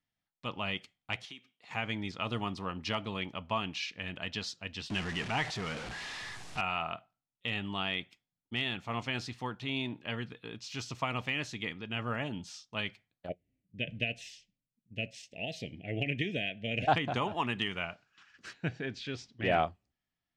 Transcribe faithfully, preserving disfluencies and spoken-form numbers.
but like I keep having these other ones where I'm juggling a bunch and I just I just never get back to it. Uh, and like, man, Final Fantasy fourteen, everything, it's just a Final Fantasy game that never ends. Like yep. that that's that's awesome. I want to do that, but I don't want to do that. It's just man. Yeah.